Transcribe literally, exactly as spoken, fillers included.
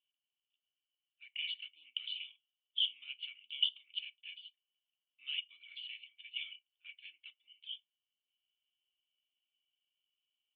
Aquesta puntuació, sumats amb dos conceptes, mai podrà ser inferior a trenta punts.